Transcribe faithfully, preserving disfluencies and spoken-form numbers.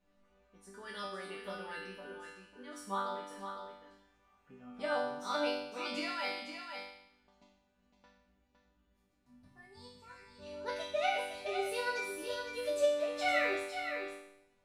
It's going operated photo I D, photo I D. No, model like that, model like that. Yo, Ami, what are you doing? What are you doing? Look at this! It is on the sea. You can take pictures!